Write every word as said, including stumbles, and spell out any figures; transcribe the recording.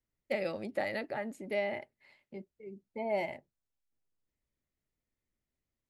だよ、みたいな感じで言っていて、